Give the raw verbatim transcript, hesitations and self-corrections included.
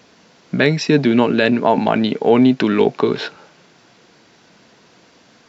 banks here do not lend out money only to locals